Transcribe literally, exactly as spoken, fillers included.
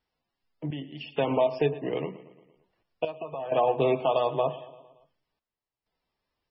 bir işten bahsetmiyorum. Hayata dair aldığın kararlar.